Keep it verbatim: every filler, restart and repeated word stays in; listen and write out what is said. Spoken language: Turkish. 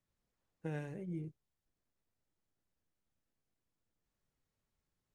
He, iyi.